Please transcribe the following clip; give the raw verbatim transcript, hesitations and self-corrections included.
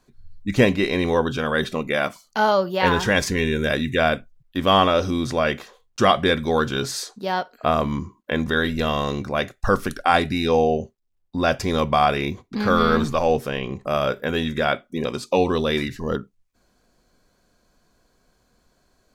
you can't get any more of a generational gap. Oh, yeah. In the trans community than that. You've got Ivana, who's like drop dead gorgeous. Yep. Um, and very young, like perfect, ideal Latino body, mm-hmm. curves, the whole thing. Uh, and then you've got, you know, this older lady from a